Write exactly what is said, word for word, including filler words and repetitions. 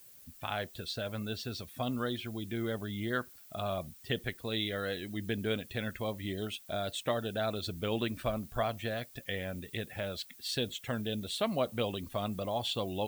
five to seven. This is a fundraiser we do every year. Uh, typically, or we've been doing it ten or twelve years. Uh, it started out as a building fund project, and it has since turned into somewhat building fund, but also local